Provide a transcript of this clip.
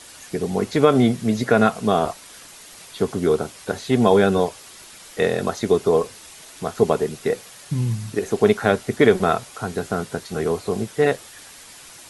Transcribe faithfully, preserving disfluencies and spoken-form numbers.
ですけども、一番み身近な、まあ、職業だったし、まあ、親の、えー、まあ、仕事を、まあ、そばで見て、うん、で、そこに通ってくる、まあ、患者さんたちの様子を見て、